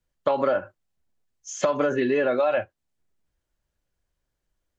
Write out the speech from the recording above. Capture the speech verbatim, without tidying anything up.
Só, bra... Só brasileiro agora?